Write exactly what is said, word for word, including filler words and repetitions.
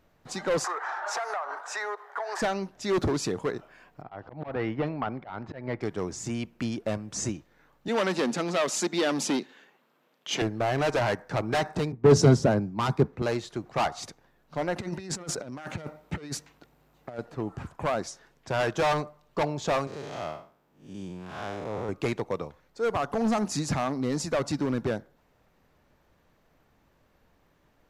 機構是香港基督工商基督徒協會啊，咁我哋英文簡稱嘅叫做 C B M C， 英文嘅簡稱叫 C B M C， 全名咧就係 Connecting Business and Marketplace to Christ。Connecting Business and Marketplace to Christ 就係將工商啊去基督嗰度，即係把工商職場聯繫到基督那邊。